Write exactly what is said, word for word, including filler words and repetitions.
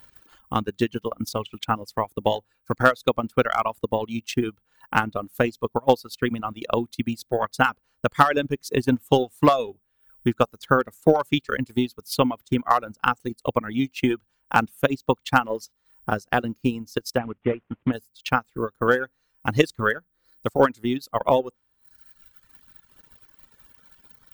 on the digital and social channels for Off the Ball, for Periscope on Twitter at Off the Ball, YouTube, and on Facebook. We're also streaming on the O T B Sports app. The Paralympics is in full flow. We've got the third of four feature interviews with some of Team Ireland's athletes up on our YouTube and Facebook channels as Ellen Keane sits down with Jason Smith to chat through her career and his career. The four interviews are all with